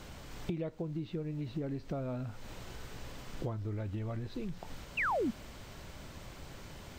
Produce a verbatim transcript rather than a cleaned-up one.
y la condición inicial está dada cuando la lleva al E cinco.